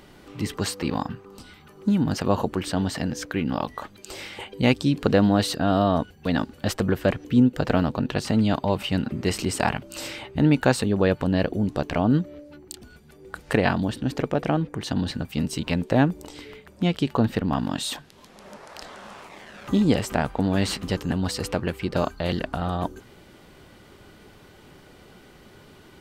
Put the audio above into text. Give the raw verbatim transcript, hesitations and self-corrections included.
dispositivom. І ми заваху pulsamos en screen lock. Y aquí podemos uh, bueno, establecer pin, patrón o contraseña, opción deslizar. En mi caso yo voy a poner un patrón. Creamos nuestro patrón, pulsamos en opción siguiente y aquí confirmamos. Y ya está, como es, ya tenemos establecido el uh,